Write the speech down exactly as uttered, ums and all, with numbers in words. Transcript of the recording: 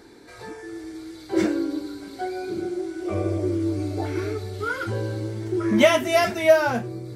Yes, the emptier!